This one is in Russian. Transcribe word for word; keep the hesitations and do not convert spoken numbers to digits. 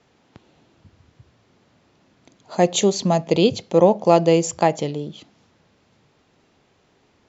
хочу смотреть про кладоискателей